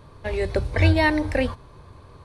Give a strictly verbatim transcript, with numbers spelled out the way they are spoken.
YouTube Rian Krik.